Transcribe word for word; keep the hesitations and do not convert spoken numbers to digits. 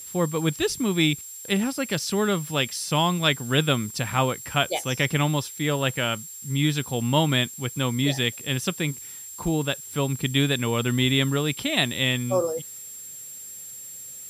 before, but with this movie, it has like a sort of like song-like rhythm to how it cuts. Yes. Like I can almost feel like a musical moment with no music, yeah. and it's something cool that film could do that no other medium really can. And totally.